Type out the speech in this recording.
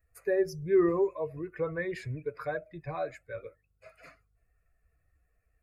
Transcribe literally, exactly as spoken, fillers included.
States Bureau of Reclamation betreibt die Talsperre.